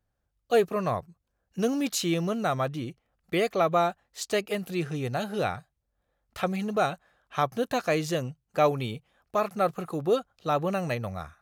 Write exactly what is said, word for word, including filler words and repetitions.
ओइ प्रणब, नों मिथियोमोन नामादि बे क्लाबा स्टेग एन्ट्रि होयो ना होआ? थामहिनबा हाबनो थाखाय जों गावनि पार्टनारफोरखौबो लाबोनांनाय नङा!